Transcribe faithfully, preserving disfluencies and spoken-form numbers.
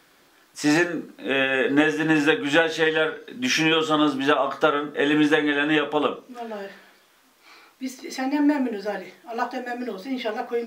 Sizin e, nezdinizde güzel şeyler düşünüyorsanız bize aktarın. Elimizden geleni yapalım. Vallahi. Biz senden memnunuz Ali. Allah da memnun olsun. İnşallah koyun